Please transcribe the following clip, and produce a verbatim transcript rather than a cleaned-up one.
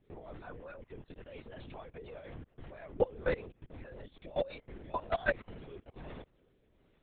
Hello, welcome to today's Let's Try video, where one thing has got it on live.